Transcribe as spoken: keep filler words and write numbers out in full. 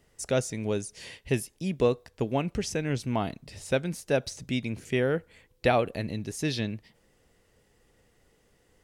discussing was his ebook, The One Percenter's Mind, Seven Steps to Beating Fear, Doubt, and Indecision.